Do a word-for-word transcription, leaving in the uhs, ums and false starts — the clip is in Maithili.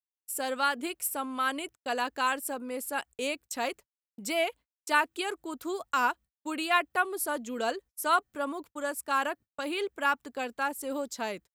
सर्वाधिक सम्मानित कलाकारसभमे सँ एक छथि जे चाक्यर कूथू आ कुडियाट्टम सँ जुड़ल सभ प्रमुख पुरस्कारक पहिल प्राप्तकर्ता सेहो छथि।